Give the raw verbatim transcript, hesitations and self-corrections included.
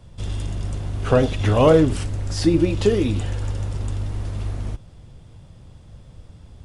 Crank Drive C V T.